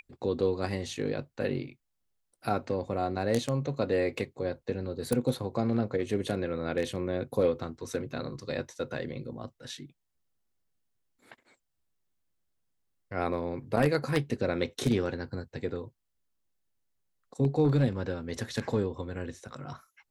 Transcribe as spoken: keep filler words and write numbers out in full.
こう動画編集やったり、あと、ほら、ナレーションとかで結構やってるので、それこそ他のなんか YouTube チャンネルのナレーションの声を担当するみたいなのとかやってたタイミングもあったし、あの、大学入ってからめっきり言われなくなったけど、高校ぐらいまではめちゃくちゃ声を褒められてたから。